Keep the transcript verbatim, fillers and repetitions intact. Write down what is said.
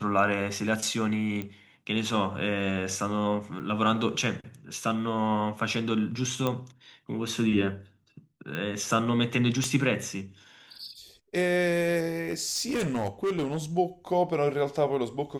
controllare se le azioni, che ne so, eh, stanno lavorando, cioè stanno facendo il giusto, come posso dire, eh, stanno mettendo i giusti prezzi. Eh, sì e no, quello è uno sbocco, però in realtà poi lo sbocco